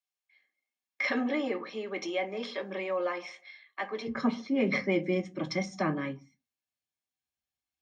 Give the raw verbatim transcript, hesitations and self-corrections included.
Cymru yw hi wedi ennill ymreolaeth ac wedi colli ei chrefydd Brotestannaidd.